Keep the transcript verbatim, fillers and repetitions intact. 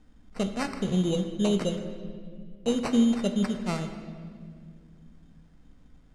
From Acton, India, Major, eighteen seventy-five.